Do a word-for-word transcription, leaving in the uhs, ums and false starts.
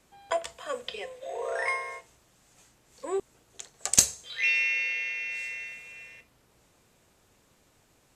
A pumpkin.